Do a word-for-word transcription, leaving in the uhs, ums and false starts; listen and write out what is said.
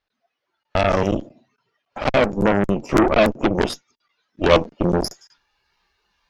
I have known true activists, the optimists.